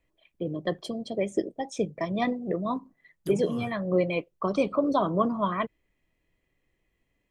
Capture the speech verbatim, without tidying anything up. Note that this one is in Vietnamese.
để mà tập trung cho cái sự phát triển cá nhân, đúng không? Ví Đúng dụ như rồi. là người này có thể không giỏi môn hóa